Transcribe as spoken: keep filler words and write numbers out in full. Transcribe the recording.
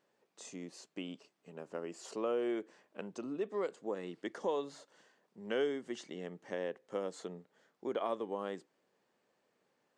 to speak in a very slow and deliberate way, because no visually impaired person would otherwise